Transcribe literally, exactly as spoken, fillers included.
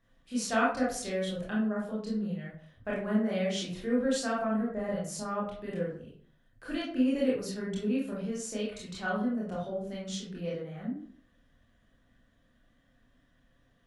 She stalked upstairs with unruffled demeanor, but when there she threw herself on her bed and sobbed bitterly. Could it be that it was her duty for his sake to tell him that the whole thing should be at an end?